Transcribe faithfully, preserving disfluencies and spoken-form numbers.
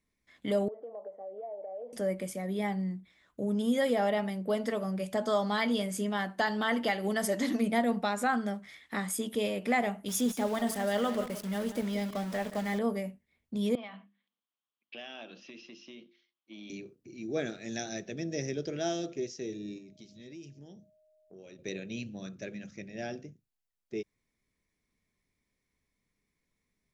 Lo último que sabía era esto de que se habían unido y ahora me encuentro con que está todo mal y encima tan mal que algunos se terminaron pasando. Así que, claro, y sí, está bueno saberlo porque si no, viste, me iba a encontrar con algo que ni idea. Claro, sí, sí, sí. Y, y bueno, en la- también desde el otro lado, que es el kirchnerismo, o el peronismo en términos generales,